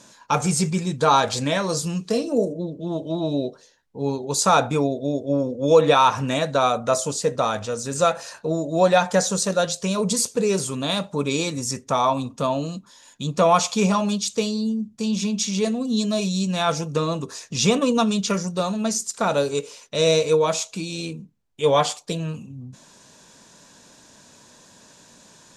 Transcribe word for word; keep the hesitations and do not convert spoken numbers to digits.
a visibilidade, né? Elas não têm o, o, o, o, o, sabe, o, o, o olhar, né, da, da sociedade. Às vezes a, o, o olhar que a sociedade tem é o desprezo, né, por eles e tal. Então, então acho que realmente tem, tem gente genuína aí, né, ajudando, genuinamente ajudando, mas, cara, é, é, eu acho que eu acho que tem.